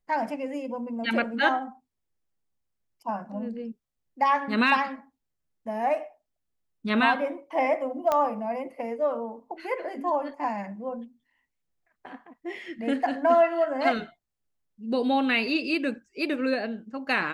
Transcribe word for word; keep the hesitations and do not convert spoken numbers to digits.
Đang ở trên cái gì mà mình nói Nhà chuyện mặt với đất. nhau? Trời Cái ơi. gì? Đang Nhà Mạc. đang đấy. Nhà Nói Mạc. đến thế đúng rồi, nói đến thế rồi không biết nữa thì thôi thả luôn. Đến tận nơi luôn rồi đấy. Ờ, bộ môn này ít ít được ít được luyện thông cảm.